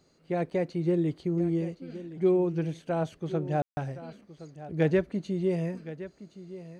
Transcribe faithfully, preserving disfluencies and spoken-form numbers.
क्या क्या चीज़ें लिखी हुई है जो धृतराष्ट्र को समझाता है। गजब की चीज़ें हैं, गजब की चीज़ें हैं।